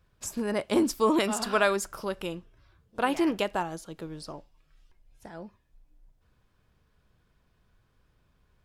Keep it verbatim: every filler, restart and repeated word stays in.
So then it influenced uh, what I was clicking. But yeah. I didn't get that as, like, a result. So...